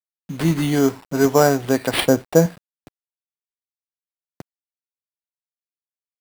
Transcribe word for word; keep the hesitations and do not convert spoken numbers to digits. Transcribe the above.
Did you revise the cassette?